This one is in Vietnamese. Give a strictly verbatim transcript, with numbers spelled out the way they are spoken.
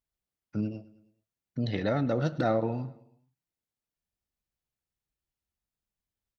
Ừm, thì đó, đâu thích đâu.